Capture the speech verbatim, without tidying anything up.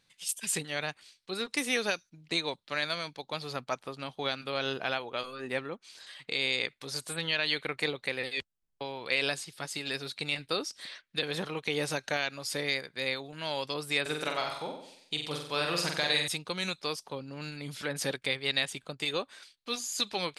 Esta señora, pues es que sí, o sea, digo, poniéndome un poco en sus zapatos, ¿no? Jugando al, al abogado del diablo, eh, pues esta señora yo creo que lo que le dio él así fácil de sus quinientos debe ser lo que ella saca, no sé, de uno o dos días de trabajo y pues poderlo sacar en cinco minutos con un influencer que viene así contigo, pues supongo